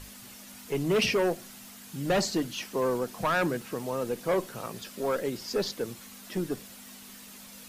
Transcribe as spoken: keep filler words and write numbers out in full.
initial message for a requirement from one of the COCOMs for a system to the